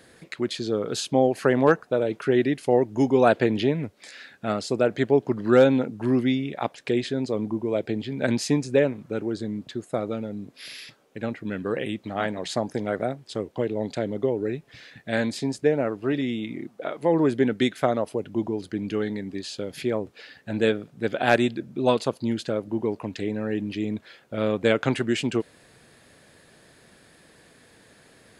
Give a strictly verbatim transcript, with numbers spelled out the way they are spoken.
which is a, a small framework that I created for Google App Engine, uh, so that people could run Groovy applications on Google App Engine. And since then, that was in two thousand and I don't remember, eight, nine or something like that, so quite a long time ago already. And since then I've really, I've always been a big fan of what Google's been doing in this uh, field, and they've, they've added lots of new stuff, Google Container Engine, uh, their contribution to